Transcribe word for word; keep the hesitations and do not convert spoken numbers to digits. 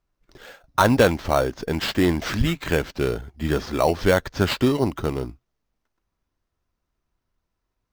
Andernfalls entstehen Fliehkräfte, die das Laufwerk zerstören können.